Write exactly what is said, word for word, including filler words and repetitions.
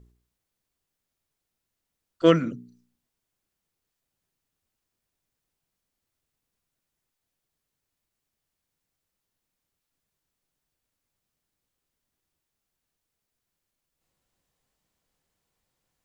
كله.